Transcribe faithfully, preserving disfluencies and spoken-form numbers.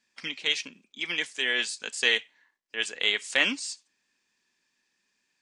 communication, even if there's, let's say, there's a fence,